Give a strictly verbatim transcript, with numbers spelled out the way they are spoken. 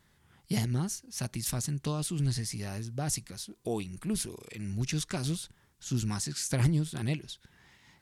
y además satisfacen todas sus necesidades básicas o incluso, en muchos casos, sus más extraños anhelos.